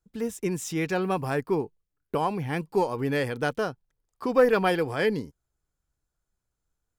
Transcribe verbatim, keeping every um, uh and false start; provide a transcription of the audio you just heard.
Place in सिएटलमा भएको Tom ह्याङ्कको अभिनय हेर्दा त खुबै रमाइलो भयो नि।